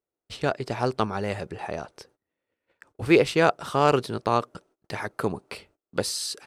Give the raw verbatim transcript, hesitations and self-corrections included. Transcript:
أشياء يتحلطم عليها بالحياة، وفي أشياء خارج نطاق تحكمك، بس